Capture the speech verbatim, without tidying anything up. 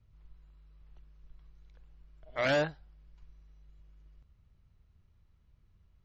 ع